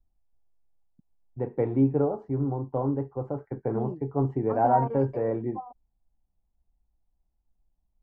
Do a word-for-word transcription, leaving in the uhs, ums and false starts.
de peligros y un montón de cosas que tenemos Sí. que O considerar sea, el, antes de él.